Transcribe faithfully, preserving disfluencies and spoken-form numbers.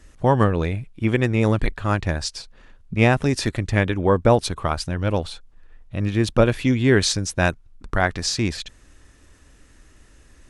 Formerly, even in the Olympic contests, the athletes who contended wore belts across their middles, and it is but a few years since that practice ceased.